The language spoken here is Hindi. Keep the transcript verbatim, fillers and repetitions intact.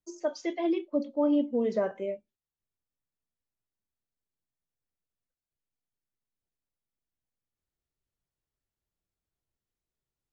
सबसे पहले खुद को ही भूल जाते हैं।